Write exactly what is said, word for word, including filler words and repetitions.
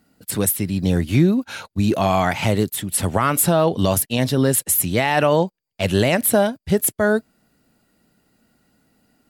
to a city near you. We are headed to Toronto, Los Angeles, Seattle, Atlanta, Pittsburgh,